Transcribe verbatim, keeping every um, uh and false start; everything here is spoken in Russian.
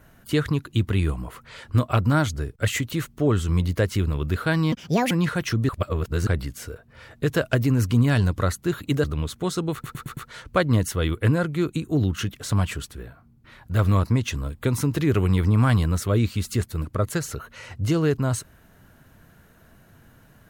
техник и приемов. Но однажды, ощутив пользу медитативного дыхания, я уже не хочу без заходиться. Это один из гениально простых и доступных способов поднять свою энергию и улучшить самочувствие. Давно отмечено, концентрирование внимания на своих естественных процессах делает нас